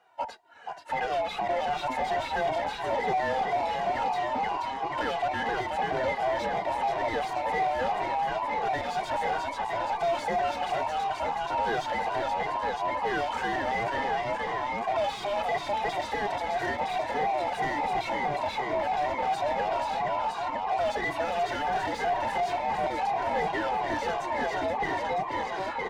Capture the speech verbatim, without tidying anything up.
Is het, is het, is het, is het.